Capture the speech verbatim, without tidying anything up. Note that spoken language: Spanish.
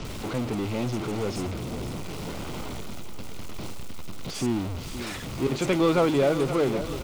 poca inteligencia y cosas así. Sí, y de hecho tengo dos habilidades de fuego.